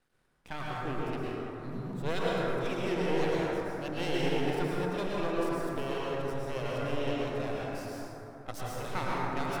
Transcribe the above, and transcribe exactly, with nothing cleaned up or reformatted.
Kanske skjuter. Så jag är inte ideologiskt, men det är liksom ett långsamt spel, så ser jag att det är alltså han ganska